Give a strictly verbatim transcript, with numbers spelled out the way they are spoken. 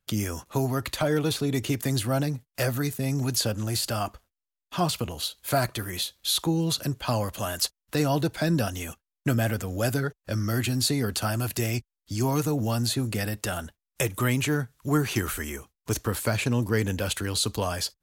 you, who work tirelessly to keep things running, everything would suddenly stop. Hospitals, factories, schools, and power plants, they all depend on you. No matter the weather, emergency, or time of day, you're the ones who get it done. At Grainger, we're here for you with professional-grade industrial supplies.